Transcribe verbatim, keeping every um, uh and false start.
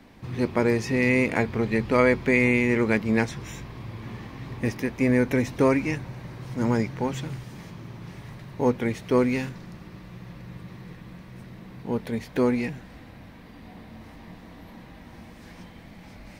Se parece al proyecto A B P de los gallinazos. Este tiene otra historia, una mariposa, otra historia, otra historia.